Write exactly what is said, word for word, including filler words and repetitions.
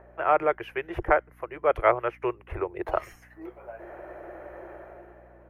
Adler Geschwindigkeiten von über dreihundert Stundenkilometern.